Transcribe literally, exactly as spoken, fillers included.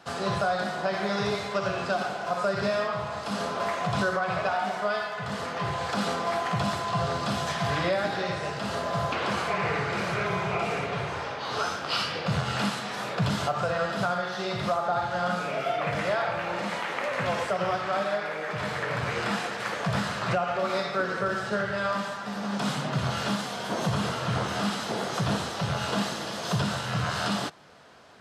Inside peg wheelie, flip it to upside down. Turn right back in front. Yeah, Jason. Upside down time machine, drop back around. Yeah. Oh, double line rider. Duck going in for his first turn now.